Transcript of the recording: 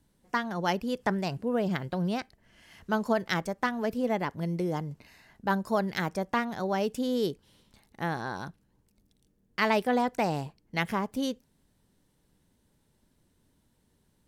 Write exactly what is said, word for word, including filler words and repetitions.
ตั้งเอาไว้ที่ตำแหน่งผู้บริหารตรงเนี้ยบางคนอาจจะตั้งไว้ที่ระดับเงินเดือนบางคนอาจจะตั้งเอาไว้ที่เอ่ออะไรก็แล้วแต่นะคะที่